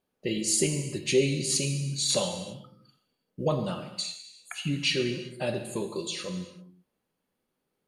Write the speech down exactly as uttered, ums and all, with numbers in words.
They sing the Jay Sing song "One Night", featuring added vocals from